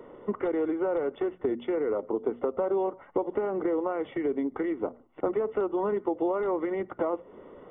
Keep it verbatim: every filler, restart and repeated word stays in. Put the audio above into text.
că realizarea acestei cereri a protestatarilor va putea îngreuna ieșirea din criză. În Piața Adunării Populare au venit ca